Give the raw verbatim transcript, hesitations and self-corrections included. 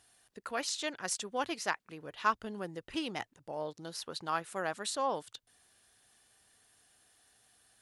The question as to what exactly would happen when the pea met the baldness was now forever solved.